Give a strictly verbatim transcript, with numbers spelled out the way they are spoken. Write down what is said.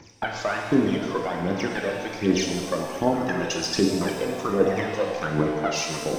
I find the need for biometric identification from home images taken by infrared handheld camera questionable.